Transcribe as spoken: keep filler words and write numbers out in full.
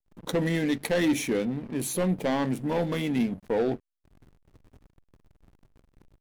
communication is sometimes more meaningful